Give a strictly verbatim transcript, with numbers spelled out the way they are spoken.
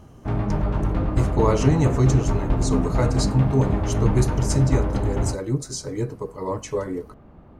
Их положения выдержаны в злопыхательском тоне, что беспрецедентно для резолюций Совета по правам человека.